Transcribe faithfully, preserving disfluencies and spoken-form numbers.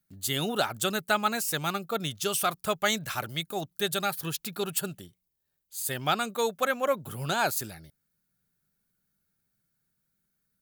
ଯେଉଁ ରାଜନେତାମାନେ ସେମାନଙ୍କ ନିଜ ସ୍ୱାର୍ଥ ପାଇଁ ଧାର୍ମିକ ଉତ୍ତେଜନା ସୃଷ୍ଟି କରୁଛନ୍ତି, ସେମାନଙ୍କ ଉପରେ ମୋର ଘୃଣା ଆସିଲାଣି।